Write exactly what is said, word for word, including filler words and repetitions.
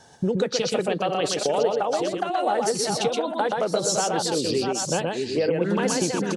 nunca tinha frequentado uma escola e tal, ele estava lá, ele se sentia à vontade para dançar do seu jeito, né? E era muito mais simples.